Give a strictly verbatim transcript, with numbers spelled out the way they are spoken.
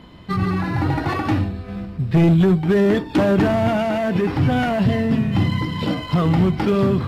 दिल बेकरार सा है हमको